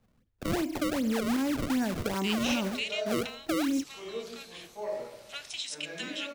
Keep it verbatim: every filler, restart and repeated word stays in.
Это ее найдя, практически там же.